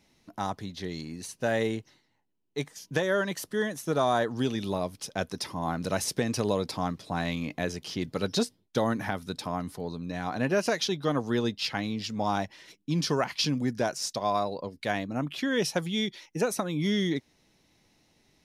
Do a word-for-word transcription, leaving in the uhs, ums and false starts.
R P Gs. They ex- they are an experience that I really loved at the time, that I spent a lot of time playing as a kid, but I just don't have the time for them now. And it has actually going to really change my interaction with that style of game. And I'm curious, have you, is that something you